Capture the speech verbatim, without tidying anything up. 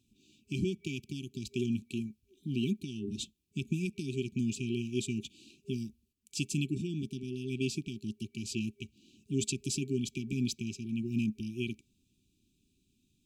ja hyökkäjät karkaa sitä jonnekin liian kauas. Että ne etäisyydet nousee liian isoiksi. Ja sitten se niinku homma tavallaan levii sitä kautta käsiin, että just sitten Seguinista ja Benistä ei saada niinku enempää irti.